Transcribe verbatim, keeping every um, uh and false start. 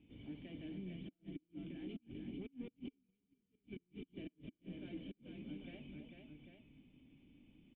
Okay, okay, okay, okay.